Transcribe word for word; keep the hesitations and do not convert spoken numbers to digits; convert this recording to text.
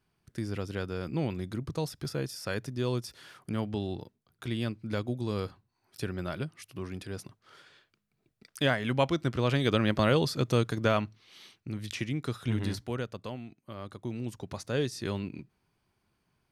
ты из разряда... Ну, он игры пытался писать, сайты делать. У него был клиент для Гугла в терминале, что тоже интересно. И, а, и любопытное приложение, которое мне понравилось, это когда на вечеринках mm-hmm. люди спорят о том, какую музыку поставить, и он